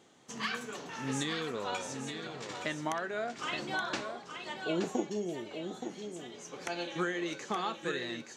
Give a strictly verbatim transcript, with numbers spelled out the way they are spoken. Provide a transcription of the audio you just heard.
Noodle. Noodle. And Marta? I know. I know. Ooh. Ooh. What kind of pretty confident.